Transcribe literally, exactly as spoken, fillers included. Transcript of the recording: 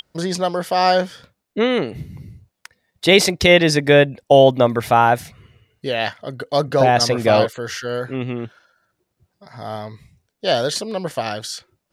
He's number five. Mm. Jason Kidd is a good old number five. Yeah, a, a goat Passing number five goat. for sure. Mm-hmm. Um, yeah, there's some number fives.